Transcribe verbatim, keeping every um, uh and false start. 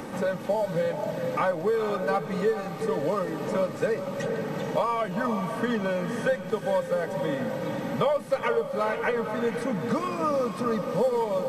To inform him, I will not be in to work today. Are you feeling sick? The boss asked me. No, sir, I replied, I am feeling too good to report